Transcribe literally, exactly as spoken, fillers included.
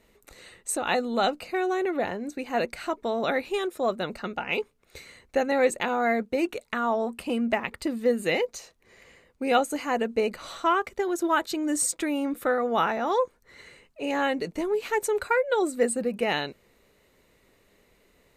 So I love Carolina wrens. We had a couple or a handful of them come by. Then there was our big owl came back to visit. We also had a big hawk that was watching the stream for a while. And then we had some cardinals visit again.